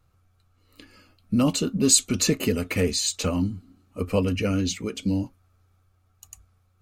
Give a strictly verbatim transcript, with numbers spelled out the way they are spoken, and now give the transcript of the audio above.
"Not at this particular case, Tom," apologized Whitmore.